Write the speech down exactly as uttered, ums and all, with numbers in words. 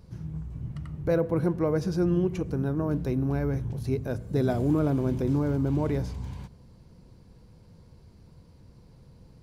Pero, por ejemplo, a veces es mucho tener noventa y nueve, o si, de la uno a la noventa y nueve memorias.